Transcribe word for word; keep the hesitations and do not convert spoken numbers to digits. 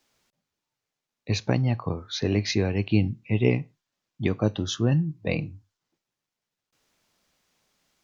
Espainiako selekzioarekin ere jokatu zuen behin.